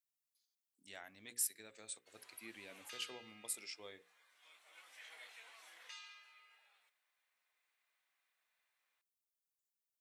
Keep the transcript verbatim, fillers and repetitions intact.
يعني ميكس كده فيها ثقافات كتير، يعني فيها شبه من مصر شوية.